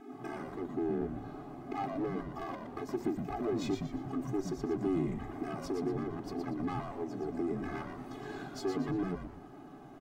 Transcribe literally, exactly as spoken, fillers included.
ก็คือพาร์ทเนอร์ Pacific Partnership on Food Security นะส่วนนี้สำคัญมาก Food Security นะส่วน